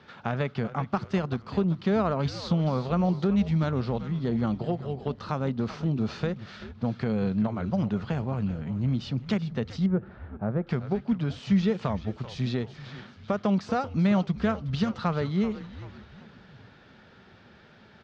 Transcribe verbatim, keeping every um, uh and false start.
avec un parterre de chroniqueurs. Alors ils se sont vraiment donné du mal aujourd'hui, il y a eu un gros gros gros travail de fond, de fait, donc euh, normalement on devrait avoir une, une émission qualitative avec beaucoup de sujets, enfin beaucoup de sujets, pas tant que ça, mais en tout cas bien travaillé.